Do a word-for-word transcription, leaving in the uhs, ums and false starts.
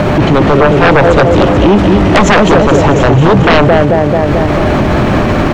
Itt a forgatókönyv ezerkilencszázhetvenhétben